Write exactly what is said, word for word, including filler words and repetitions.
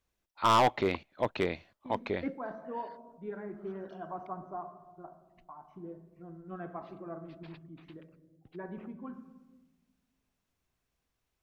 Ah, ok, ok, ok. E, e questo direi che è abbastanza la- facile, non, non è particolarmente difficile. La difficoltà